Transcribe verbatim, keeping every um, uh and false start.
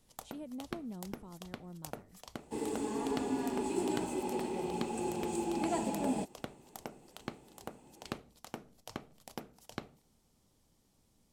She had never known father or mother.